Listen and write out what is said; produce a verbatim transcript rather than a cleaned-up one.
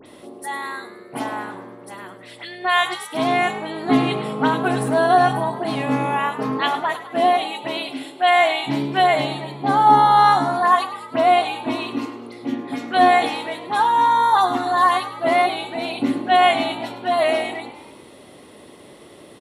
down, down, down. And I just can't believe my first love won't be around. I'm like, baby, baby, baby, no, like, baby, baby, no, like, baby, baby, baby.